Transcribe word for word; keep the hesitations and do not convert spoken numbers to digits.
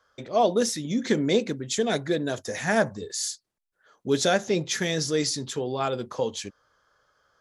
like, oh, listen, you can make it, but you're not good enough to have this, which I think translates into a lot of the culture.